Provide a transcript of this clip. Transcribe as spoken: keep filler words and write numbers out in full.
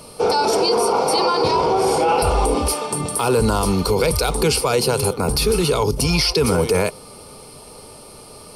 Da spielt Tillmann ja. Alle Namen korrekt abgespeichert hat natürlich auch die Stimme der